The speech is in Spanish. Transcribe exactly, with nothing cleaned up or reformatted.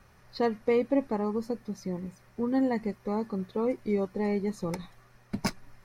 Sharpay preparó dos actuaciones, una en la que actuaba con Troy y otra ella sola.